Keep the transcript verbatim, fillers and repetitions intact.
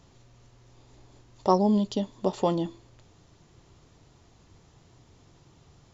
паломники в афоне